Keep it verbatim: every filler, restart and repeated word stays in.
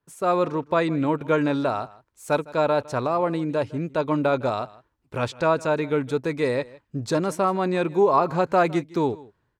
ಸಾವರ್ ರೂಪಾಯಿನ್ ನೋಟ್ಗಳ್ನೆಲ್ಲ ಸರ್ಕಾರ ಚಲಾವಣೆಯಿಂದ ಹಿಂತಗೊಂಡಾಗ ಭ್ರಷ್ಟಾಚಾರಿಗಳ್ ಜೊತೆಗೆ ಜನಸಾಮಾನ್ಯರ್ಗೂ ಆಘಾತ ಆಗಿತ್ತು.